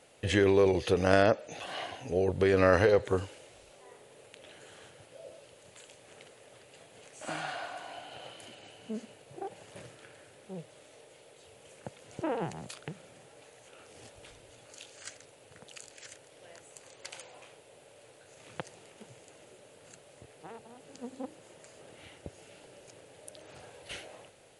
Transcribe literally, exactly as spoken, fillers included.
You a little tonight, Lord being our helper.